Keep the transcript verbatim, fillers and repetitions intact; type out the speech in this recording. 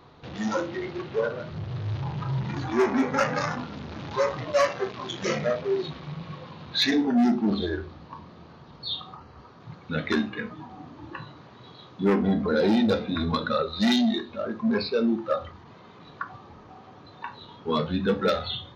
Cinco mil cruzeiros naquele tempo. Eu vim por aí, ainda fiz uma casinha e tal, e comecei a lutar com a vida para